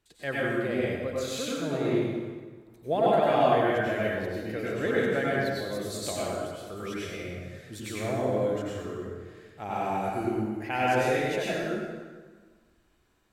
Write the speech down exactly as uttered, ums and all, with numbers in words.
every game, but certainly one of the Raiders Bengals, because the Raiders Bengals was the starters first game. It was Jerome Williams, uh, who has a checker.